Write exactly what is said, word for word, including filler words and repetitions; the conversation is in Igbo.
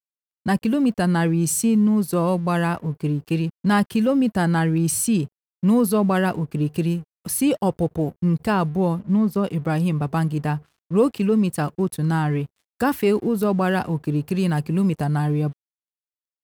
na kilomita narị isii n'ụzọ gbara okirikiri na kilomita narị isii n'ụzọ gbara okirikiri si ọpụpụ nke abụọ n'ụzọ Ibrahim Babangida ruo kilomita otu narị, gafee ụzọ gbara okirikiri na kilomita narị abụọ